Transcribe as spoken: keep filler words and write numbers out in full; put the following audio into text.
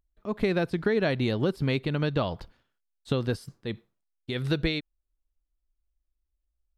okay, that's a great idea. Let's make him an adult. So this, they give the baby